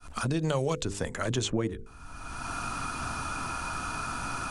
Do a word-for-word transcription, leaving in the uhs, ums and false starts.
I didn't know what to think. I just waited.